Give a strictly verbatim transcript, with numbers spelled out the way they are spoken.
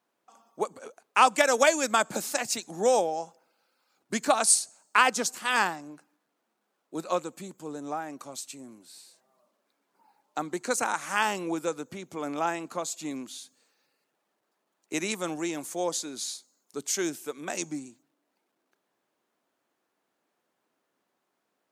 I'll get away with my pathetic roar because I just hang with other people in lion costumes. And because I hang with other people in lion costumes, it even reinforces the truth that maybe